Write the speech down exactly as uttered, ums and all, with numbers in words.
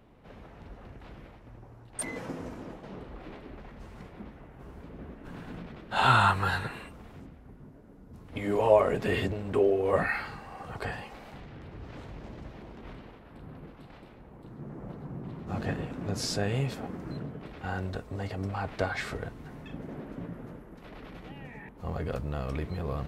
Ah, man. You are the hidden door. Okay. Okay, let's save and make a mad dash for it. Oh my god, no, leave me alone.